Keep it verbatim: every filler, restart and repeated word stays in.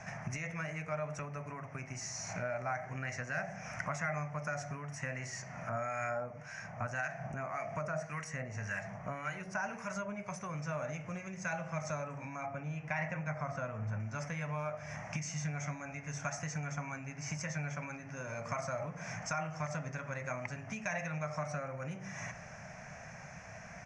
जेठ में एक अरब चौदह करोड़ पैंतीस लाख उन्नीस हजार, अषाढ़ में पचास करोड़ छियालीस हजार पचास करोड़ छियालीस हजार। यो चालू खर्च पनि कस्तो हुन्छ भने कुनै पनि चालू खर्चहरूमा पनि कार्यक्रमका खर्चहरू हुन्छन्, जस्तै अब कृषिसँग सम्बन्धित, स्वास्थ्यसँग सम्बन्धित, शिक्षासँग सम्बन्धित खर्चहरू चालू खर्चभित्र परेका हुन्छन्। ती कार्यक्रमका खर्चहरू पनि